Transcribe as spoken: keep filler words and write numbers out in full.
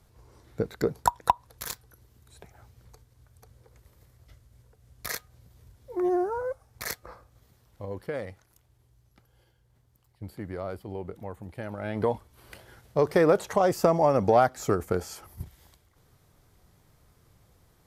That's good. Stay down. Okay. You can see the eyes a little bit more from camera angle. Okay, let's try some on a black surface.